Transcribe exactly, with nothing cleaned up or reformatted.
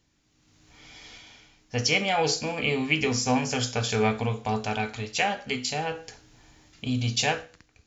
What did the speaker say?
Затем я уснул и увидел солнце, что все вокруг полтора кричат, летят и летят